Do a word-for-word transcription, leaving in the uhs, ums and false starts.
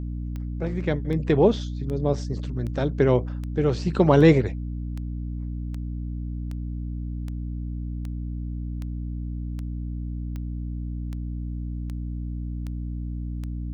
prácticamente voz, si no es más instrumental, pero, pero sí como alegre.